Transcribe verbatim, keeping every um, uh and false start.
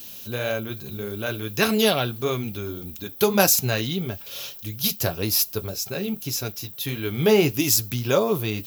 La, le, le, la, le dernier album de, de Thomas Naïm, du guitariste Thomas Naïm, qui s'intitule May This Be Love, et